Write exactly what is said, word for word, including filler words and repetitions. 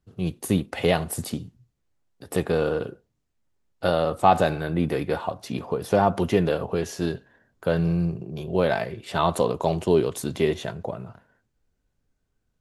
你自己培养自己这个呃发展能力的一个好机会，所以它不见得会是跟你未来想要走的工作有直接相关啦。